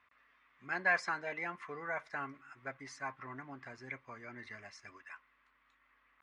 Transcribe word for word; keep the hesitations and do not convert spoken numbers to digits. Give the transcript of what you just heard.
من در صندلیم فرو رفتم و بیصبرانه منتظر پایان جلسه بودم.